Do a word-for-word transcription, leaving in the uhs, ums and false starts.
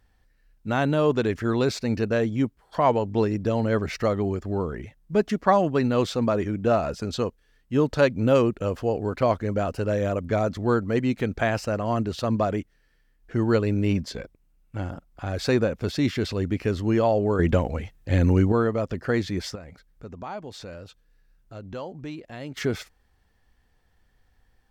Now, I know that if you're listening today, you probably don't ever struggle with worry, but you probably know somebody who does. And so you'll take note of what we're talking about today out of God's Word. Maybe you can pass that on to somebody who really needs it. Uh, I say that facetiously because we all worry, don't we? And we worry about the craziest things. But the Bible says, uh, don't be anxious